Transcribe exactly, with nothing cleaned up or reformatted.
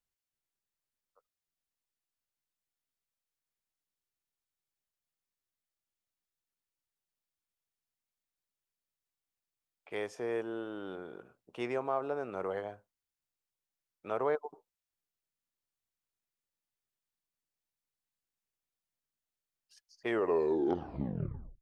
¿Qué es el... ¿Qué idioma hablan en Noruega? Noruego. Sí, ¿verdad?